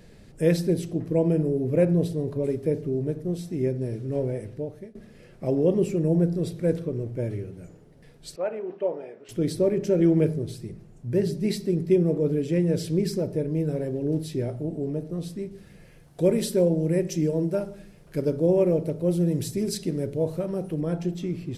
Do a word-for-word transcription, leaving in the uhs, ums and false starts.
estetsku promenu u vrednosnom kvalitetu umetnosti jedne nove epohe, a u odnosu na umetnost prethodnog perioda. Stvar je u tome što istoričari umetnosti bez distinktivnog određenja smisla termina revolucija u umetnosti koriste ovu reč i onda kada govore o takozvanim stilskim epohama, tumačeći ih